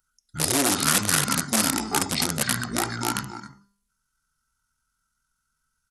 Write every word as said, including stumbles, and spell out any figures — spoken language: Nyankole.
Muhoozi y'emyenda erikwera arikuza omu mugyenyi gwa nyina ari.